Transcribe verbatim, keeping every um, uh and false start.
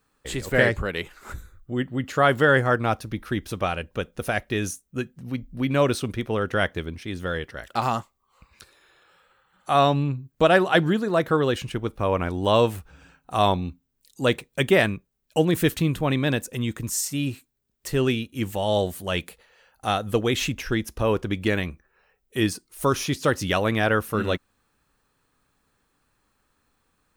She's okay? very pretty. We we try very hard not to be creeps about it, but the fact is that we, we notice when people are attractive, and she's very attractive. Uh-huh. Um, but I I really like her relationship with Poe, and I love, um, like, again, only fifteen, twenty minutes, and you can see Tilly evolve, like, uh, the way she treats Poe at the beginning is first she starts yelling at her for, mm. like,